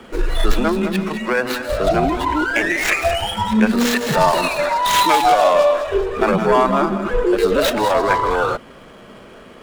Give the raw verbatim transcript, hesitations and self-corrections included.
There's no need to progress, there's no need to do anything. Let us sit down, smoke our marijuana, let us listen to our record.